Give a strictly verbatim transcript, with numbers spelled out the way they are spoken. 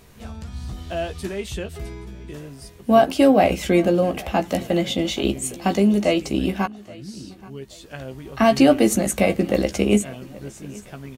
Uh, today's shift is... Work your way through the Launchpad definition sheets, adding the data you have. Which, uh, Add your business capabilities. Uh, this is coming